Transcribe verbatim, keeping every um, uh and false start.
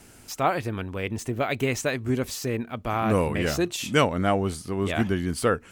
started him on Wednesday, but I guess that would have sent a bad no, message. Yeah. No, and that was it was yeah. good that he didn't start.